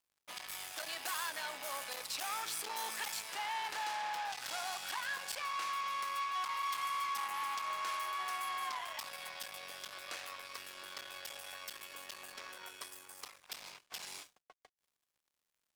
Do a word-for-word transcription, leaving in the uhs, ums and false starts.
To nie banałowe wciąż słuchać tego. Kocham cię.